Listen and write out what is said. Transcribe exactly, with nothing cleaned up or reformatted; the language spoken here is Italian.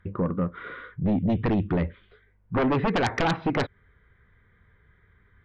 ricordo di, di triple. Golden State è la classica